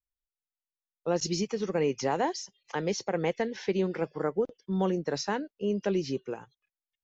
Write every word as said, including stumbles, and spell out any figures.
Les visites organitzades, a més permeten fer-hi un recorregut molt interessant i intel·ligible.